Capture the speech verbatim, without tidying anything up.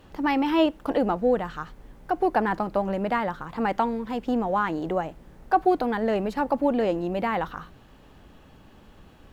ทำไมไม่ให้คนอื่นมาพูดอะคะก็พูดกับนาตรงๆเลยไม่ได้หรอคะทำไมต้องให้พี่มาว่าอย่างนี้ด้วยก็พูดตรงนั้นเลยไม่ชอบก็พูดเลยอย่างนี้ไม่ได้หรอคะ